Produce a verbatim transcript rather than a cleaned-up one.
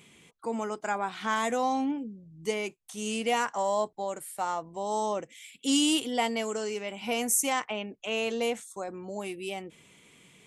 Como lo trabajaron de Kira, oh, por favor. Y la neurodivergencia en L fue muy bien.